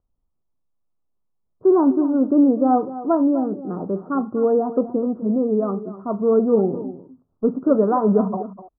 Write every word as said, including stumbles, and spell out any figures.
质量就是跟你在外面买的差不多呀，都便宜成那个样子，差不多用，不是特别烂就好。